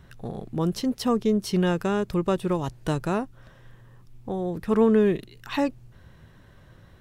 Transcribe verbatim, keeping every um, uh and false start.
어, 먼 친척인 진아가 돌봐주러 왔다가 어, 결혼을 할